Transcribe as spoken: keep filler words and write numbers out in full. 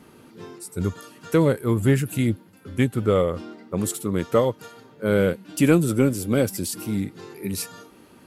Entendeu? Então eu vejo que dentro da, da música instrumental, é, tirando os grandes mestres que eles